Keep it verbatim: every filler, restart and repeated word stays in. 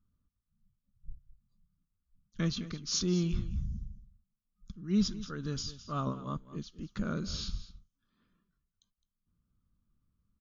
As you can see, the reason for this follow-up is because